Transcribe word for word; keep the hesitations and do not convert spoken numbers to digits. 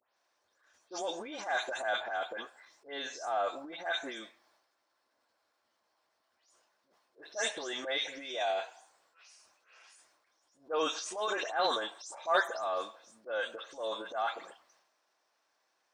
So what we have to have happen is uh, we have to essentially make the uh, those floated elements part of the, the flow of the document.